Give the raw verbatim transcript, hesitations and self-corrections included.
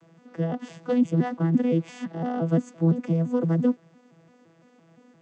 Că, coincida cu Andrei, vă spun că e vorba de